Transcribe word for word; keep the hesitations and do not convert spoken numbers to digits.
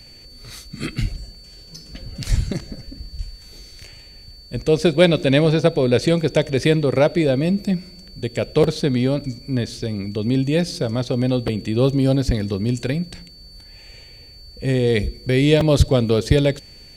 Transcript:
Entonces, bueno, tenemos esa población que está creciendo rápidamente, de catorce millones en dos mil diez a más o menos veintidós millones en el dos mil treinta. Eh, veíamos cuando hacía la